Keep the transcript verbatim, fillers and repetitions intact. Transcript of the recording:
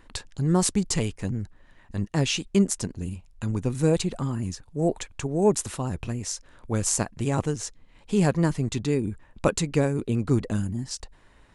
and must be taken, and as she instantly, and with averted eyes, walked towards the fireplace, where sat the others, he had nothing to do but to go in good earnest.